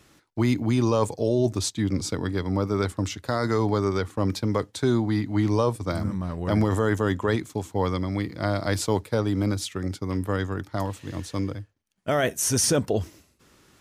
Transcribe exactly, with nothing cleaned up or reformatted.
We we love all the students that we're given, whether they're from Chicago, whether they're from Timbuktu. We we love them, oh, my word. And we're very very grateful for them. And we uh, I saw Kelly ministering to them very very powerfully on Sunday. All right, it's simple.